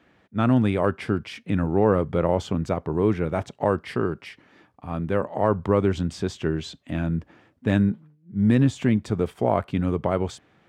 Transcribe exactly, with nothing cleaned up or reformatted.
not only our church in Aurora, but also in Zaporozhye. That's our church. Um, there are brothers and sisters. And then ministering to the flock, you know, the Bible